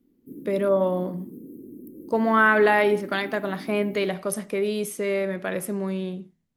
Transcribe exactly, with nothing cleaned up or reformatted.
pero cómo habla y se conecta con la gente y las cosas que dice, me parece muy,